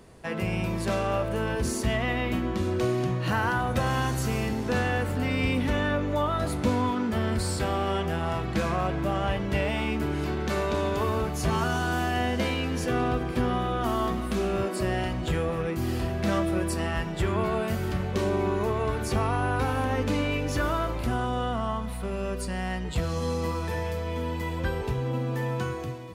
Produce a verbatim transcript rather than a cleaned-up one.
Tidings of the saint, how that in Bethlehem was born the Son of God by name. Oh, tidings of comfort and joy, comfort and joy. Oh, tidings of comfort and joy.